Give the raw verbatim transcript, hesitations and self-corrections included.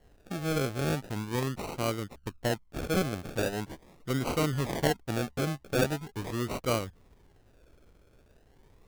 Even events and road patterns provide permanent patterns when the sun has set and an unsettled or blue sky.